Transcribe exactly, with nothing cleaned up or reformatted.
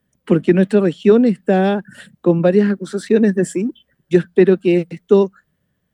porque nuestra región está con varias acusaciones de sí. Yo espero que esto